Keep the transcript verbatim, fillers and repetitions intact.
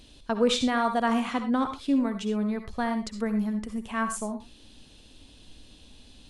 I wish now that I had not humored you in your plan to bring him to the castle.